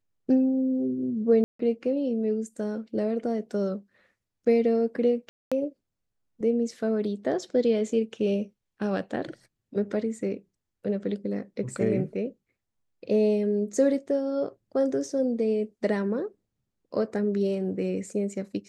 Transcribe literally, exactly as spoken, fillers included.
Mm, bueno, creo que a mí me gusta la verdad de todo, pero creo que de mis favoritas podría decir que Avatar me parece una película Ok, excelente, em, sobre todo cuando son de drama o también de ciencia ficción.